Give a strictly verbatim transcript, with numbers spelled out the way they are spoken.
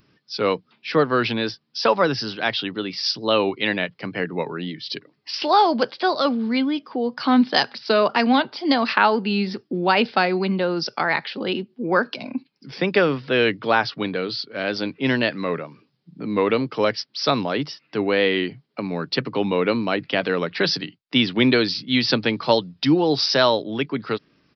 So short version is, so far this is actually really slow internet compared to what we're used to. Slow, but still a really cool concept. So I want to know how these Wi-Fi windows are actually working. Think of the glass windows as an internet modem. The modem collects sunlight the way a more typical modem might gather electricity. These windows use something called dual cell liquid crystal